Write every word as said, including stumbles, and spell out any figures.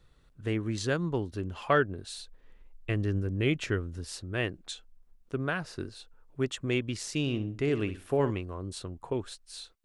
They resembled in hardness and in the nature of the cement the masses which may be seen daily forming on some coasts.